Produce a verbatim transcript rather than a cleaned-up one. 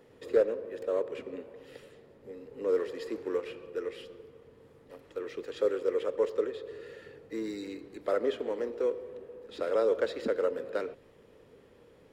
Cristiano, y estaba pues un, un, uno de los discípulos de los, de los sucesores de los apóstoles, y, y para mí es un momento sagrado, casi sacramental.